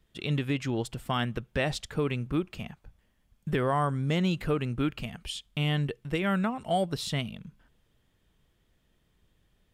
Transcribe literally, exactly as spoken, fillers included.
individuals to find the best coding bootcamp. There are many coding bootcamps, and they are not all the same.